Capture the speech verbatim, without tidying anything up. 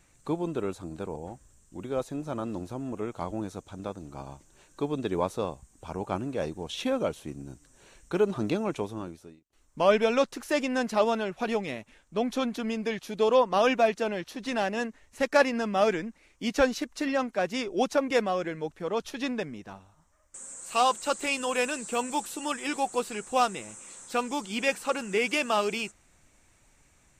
그분들을 상대로 우리가 생산한 농산물을 가공해서 판다든가 그분들이 와서 바로 가는 게 아니고 쉬어갈 수 있는 그런 환경을 조성하기 위해서 마을별로 특색 있는 자원을 활용해 농촌 주민들 주도로 마을 발전을 추진하는 색깔 있는 마을은 이천십칠 년까지 오천 개 마을을 목표로 추진됩니다. 사업 첫 해인 올해는 경북 이십칠 곳을 포함해 전국 이백삼십사 개 마을이